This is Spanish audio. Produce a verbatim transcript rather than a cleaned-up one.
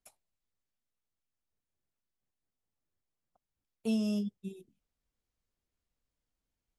Y, y-